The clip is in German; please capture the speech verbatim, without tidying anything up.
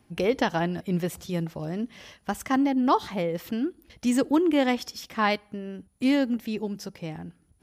Geld daran investieren wollen. Was kann denn noch helfen, diese Ungerechtigkeiten irgendwie umzukehren?